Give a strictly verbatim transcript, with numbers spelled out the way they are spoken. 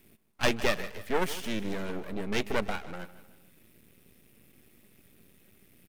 I get it. If you're a studio and you're making a Batman,